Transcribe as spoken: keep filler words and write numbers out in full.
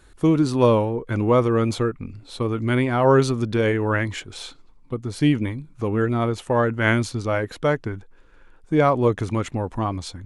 Food is low and weather uncertain, so that many hours of the day were anxious. But this evening, though we are not as far advanced as I expected, the outlook is much more promising.